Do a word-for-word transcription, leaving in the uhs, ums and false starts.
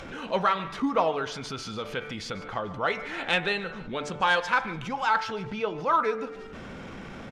around two dollars since this is a fifty cent card, right? And then once a buyout's happening, you'll actually be alerted